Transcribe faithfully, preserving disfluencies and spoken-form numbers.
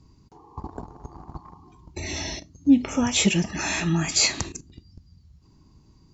Не плачь, родная мать.